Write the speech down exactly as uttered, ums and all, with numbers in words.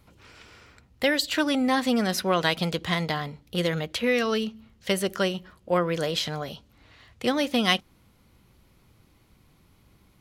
There is truly nothing in this world I can depend on, either materially, physically, or relationally. The only thing I